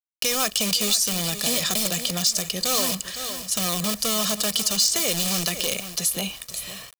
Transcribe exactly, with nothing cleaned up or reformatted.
は研究室の中で働きましたけど、その本当の働きとして日本だけですね。